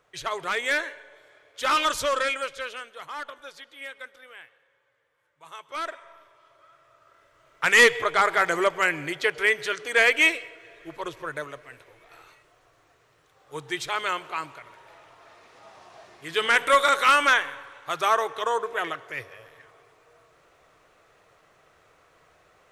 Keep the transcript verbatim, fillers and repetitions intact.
दिशा उठाई है। चार सौ रेलवे स्टेशन जो हार्ट ऑफ द सिटी है कंट्री में, वहां पर अनेक प्रकार का डेवलपमेंट, नीचे ट्रेन चलती रहेगी, ऊपर उस पर डेवलपमेंट होगा। उस दिशा में हम काम कर रहे हैं। ये जो मेट्रो का काम है, हजारों करोड़ रुपया लगते हैं।